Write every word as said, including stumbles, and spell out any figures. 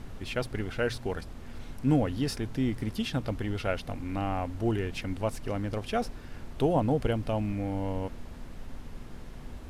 ты сейчас превышаешь скорость. Но если ты критично там превышаешь там на более чем двадцать километров в час, то оно прям там